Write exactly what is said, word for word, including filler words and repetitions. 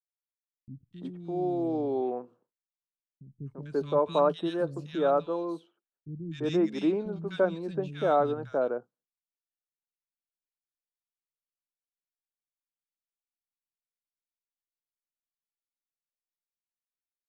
E Tipo, o o pessoal pessoal fala fala que que ele é é associado associado aos aos peregrinos peregrinos do do Caminho Caminho de Santiago, Santiago, né, né, cara. cara?